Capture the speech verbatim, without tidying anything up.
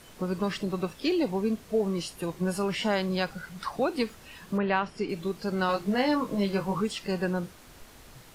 по відношенню до довкілля, бо він повністю не залишає ніяких відходів, миляси йдуть на одне, його гичка йде на